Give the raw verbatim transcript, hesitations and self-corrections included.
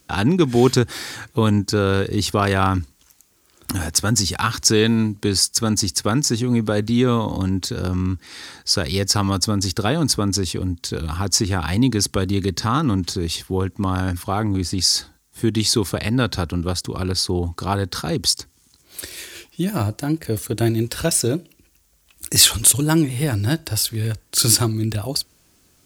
Angebote. Und äh, ich war ja zwanzig achtzehn bis zwanzig zwanzig irgendwie bei dir und ähm, jetzt haben wir zwanzig dreiundzwanzig und äh, hat sich ja einiges bei dir getan und ich wollte mal fragen, wie es sich für dich so verändert hat und was du alles so gerade treibst. Ja, danke für dein Interesse. Ist schon so lange her, ne, dass wir zusammen in der Ausbildung